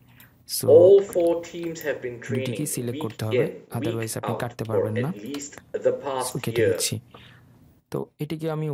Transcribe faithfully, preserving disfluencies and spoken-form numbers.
So all four teams have been training week in, week out, at least the past year. তো এটিকে আমি